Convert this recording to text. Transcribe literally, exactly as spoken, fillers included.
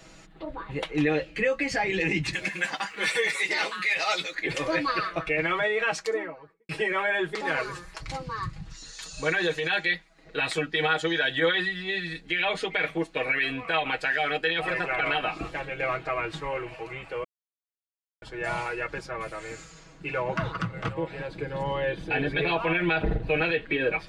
Creo que es ahí, le he dicho. No, ya aún quedado lo que no veo. Que no me digas creo, que no ver el final. Toma, toma. Bueno, ¿y el final qué? Las últimas subidas. Yo he llegado súper justo, reventado, machacado, no he tenido fuerzas claro, para nada. También levantaba el sol un poquito. Eso ya, ya pesaba también. Y luego, no, es que no es... Han empezado a poner más zona de piedra.